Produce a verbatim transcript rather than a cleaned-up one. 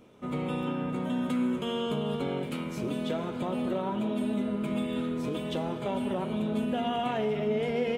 สุดจากความรักสุดจากความรักได้